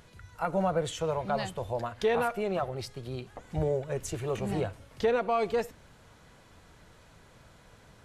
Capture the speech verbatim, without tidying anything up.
ακόμα περισσότερο κάτω ναι. στο χώμα. Και Αυτή να... είναι η αγωνιστική μου έτσι, φιλοσοφία. Ναι. Και να πάω και